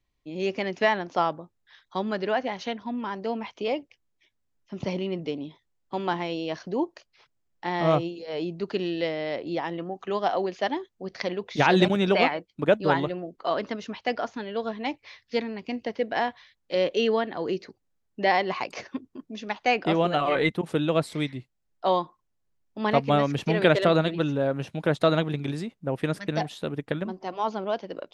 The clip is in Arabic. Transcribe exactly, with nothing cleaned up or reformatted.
هي كانت فعلا صعبة. هم دلوقتي عشان هم عندهم احتياج فمسهلين الدنيا. هم هياخدوك، آه، اه. ي- يدوك ال- يعلموك لغة أول سنة وتخلوك شغال يعلموني لغة مساعد. بجد والله؟ يعلموك، اه انت مش محتاج أصلا اللغة هناك غير انك انت تبقى آه، إيه وان أو إيه تو. ده أقل حاجة. مش محتاج إيه وان أصلا او يعني. إيه تو في اللغة السويدي؟ اه. هم طب هناك ما الناس مش كتير ممكن بيتكلموا اشتغل هناك إنجليزي. بال مش ممكن اشتغل هناك بالانجليزي لو في ناس ما كتير هناك انت مش ما بتتكلم؟ انت معظم الوقت هتبقى